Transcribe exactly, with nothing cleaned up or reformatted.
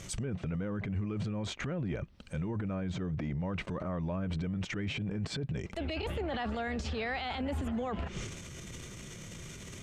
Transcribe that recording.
Smith, an American who lives in Australia, an organizer of the March for Our Lives demonstration in Sydney. The biggest thing that I've learned here, and this is more